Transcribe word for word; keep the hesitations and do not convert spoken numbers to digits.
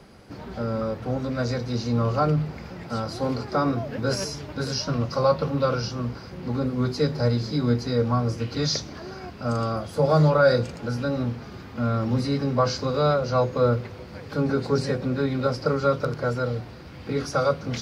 тоғыз мына жерге жиналған. Сондықтан біз біз үшін, қала тұрғындары үшін бүгін өте тарихи, өте маңызды кеш. Соған орай біздің музейдің басшылығы жалпы түнгі көрсетінді ұйымдастырып жатыр. Қазір бір сағаттың